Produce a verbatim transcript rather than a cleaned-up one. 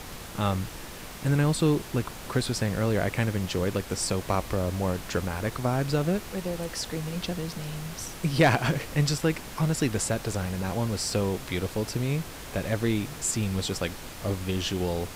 Um, and then I also, like Chris was saying earlier, I kind of enjoyed like the soap opera, more dramatic vibes of it. Where they're like screaming each other's names. Yeah, and just like, honestly, the set design in that one was so beautiful to me that every scene was just like a visual